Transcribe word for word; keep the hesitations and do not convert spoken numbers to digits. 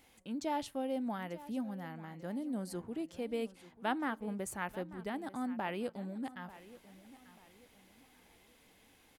این جشنواره معرفی هنرمندان نوظهور کبک و مقرون به صرفه بودن آن برای عموم افراد